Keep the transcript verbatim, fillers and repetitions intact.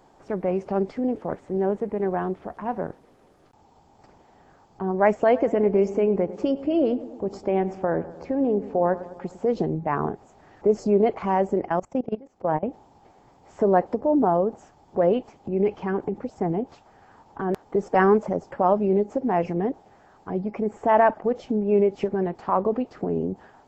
are based on tuning forks, and those have been around forever. Um, Rice Lake is introducing the T P, which stands for Tuning Fork Precision Balance. This unit has an L C D display, selectable modes, weight, unit count, and percentage. Um, this balance has twelve units of measurement. Uh, you can set up which units you're going to toggle between.